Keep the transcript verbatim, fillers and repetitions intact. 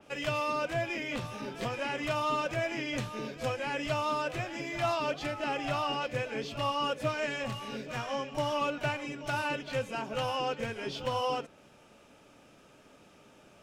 دریا دلی تو دریا دلی تو دریا دلی یا که دریا دلش با توه نه ام البنین بلکه زهرا دلش با